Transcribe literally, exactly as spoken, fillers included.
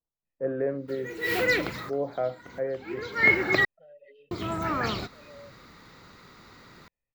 الليمبي، بوحة، الحاجات دي.